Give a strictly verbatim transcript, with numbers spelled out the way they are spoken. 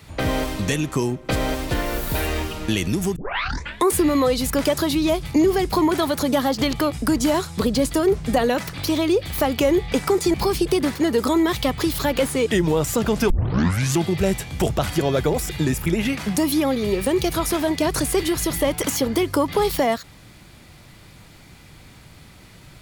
Delco. Les nouveaux... En ce moment et jusqu'au quatre juillet, nouvelle promo dans votre garage Delco. Goodyear, Bridgestone, Dunlop, Pirelli, Falcon et continue. Profitez de pneus de grande marque à prix fracassé. Et moins cinquante euros. Vision complète. Pour partir en vacances, l'esprit léger. Devis en ligne vingt-quatre heures sur vingt-quatre, sept jours sur sept sur delco point f r.